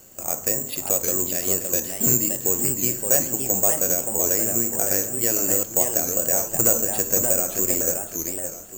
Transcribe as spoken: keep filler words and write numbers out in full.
Atenți și toată lumea este în dispozitiv pentru combaterea polenului care el poate apărea odată ce temperaturile